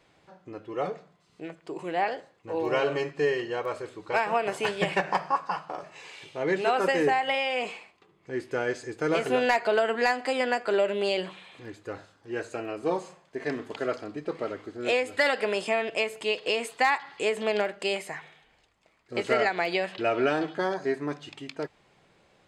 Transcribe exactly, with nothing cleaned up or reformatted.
¿Natural? Natural. Naturalmente o... ya va a ser su casa. Ah, bueno, sí, ya. A ver, no se sale. Ahí está, es, está la, es la... una color blanca y una color miel. Ahí está, ya están las dos. Déjenme enfocarlas tantito para que ustedes... Esta lo que me dijeron es que esta es menor que esa. O esta sea, es la mayor. La blanca es más chiquita.